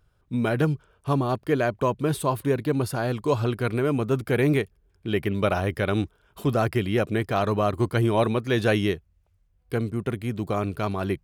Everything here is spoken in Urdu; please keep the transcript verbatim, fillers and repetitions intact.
میڈم، ہم آپ کے لیپ ٹاپ میں سافٹ ویئر کے مسائل کو حل کرنے میں مدد کریں گے لیکن براہ کرم خدا کے لیے اپنے کاروبار کو کہیں اور مت لے جائیے۔ (کمپیوٹر کی دکان کا مالک)